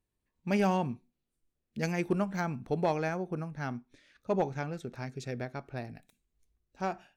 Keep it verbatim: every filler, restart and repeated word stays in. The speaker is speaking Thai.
ไม่ยอมยังไงคุณต้องทำผมบอกแล้วว่าคุณต้องทำเขาบอกทางเลือกสุดท้ายคือใช้ backup plan อ่ะถ้า